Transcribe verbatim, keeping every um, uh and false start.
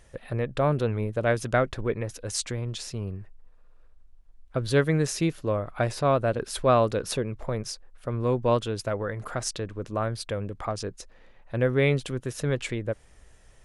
and it dawned on me that I was about to witness a strange scene. Observing the seafloor, I saw that it swelled at certain points from low bulges that were encrusted with limestone deposits and arranged with a symmetry that